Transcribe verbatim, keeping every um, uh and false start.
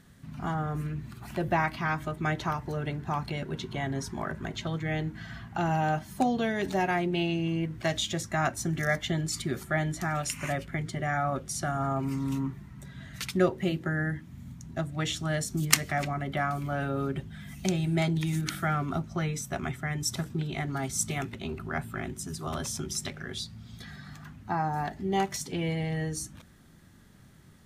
um, the back half of my top loading pocket, which again is more of my children. A folder that I made that's just got some directions to a friend's house that I printed out, some note paper of wish list, music I want to download, a menu from a place that my friends took me, and my stamp ink reference, as well as some stickers. Uh, next is